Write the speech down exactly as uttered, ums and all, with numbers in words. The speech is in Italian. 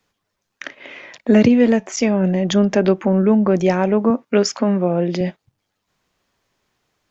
La rivelazione, giunta dopo un lungo dialogo, lo sconvolge.